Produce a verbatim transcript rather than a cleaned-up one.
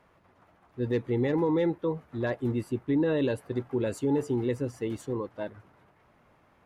Desde el primer momento, la indisciplina de las tripulaciones inglesas se hizo notar.